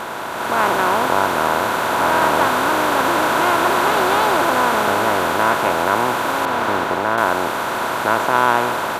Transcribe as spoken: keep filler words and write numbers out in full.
บ้านเราบ้านเราต่างมันมันหน้ามันง่ายง่ายขนาดง่ายหน้าแข็งน้ำเป็นหน้าหน้าทราย